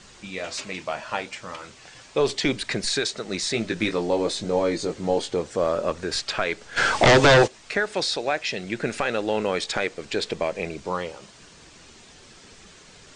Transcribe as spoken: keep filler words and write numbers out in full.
B S made by Hytron. Those tubes consistently seem to be the lowest noise of most of, uh, of this type. Although, careful selection, you can find a low noise type of just about any brand.